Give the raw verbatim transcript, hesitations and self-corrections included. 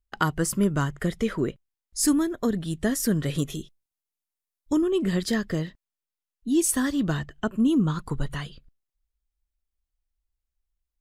आपस में बात करते हुए सुमन और गीता सुन रही थी। उन्होंने घर जाकर ये सारी बात अपनी माँ को बताई।